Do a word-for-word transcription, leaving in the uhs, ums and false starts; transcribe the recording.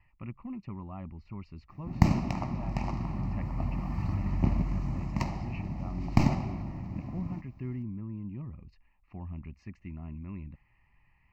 but according to reliable sources close to TechCrunch acquisition value at four hundred thirty million euros, four hundred sixty-nine million.